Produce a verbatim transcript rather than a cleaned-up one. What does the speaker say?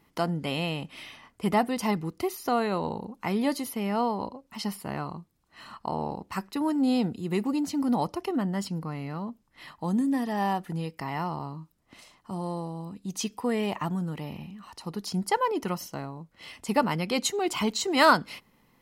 던데 대답을 잘 못했어요. 알려주세요 하셨어요. 어, 박종호님, 이 외국인 친구는 어떻게 만나신 거예요? 어느 나라 분일까요? 어, 이 지코의 아무 노래 저도 진짜 많이 들었어요. 제가 만약에 춤을 잘 추면